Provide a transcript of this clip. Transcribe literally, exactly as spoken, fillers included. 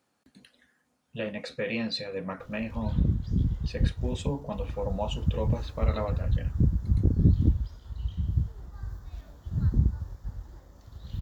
La inexperiencia de McMahon se expuso cuando formó a sus tropas para la batalla.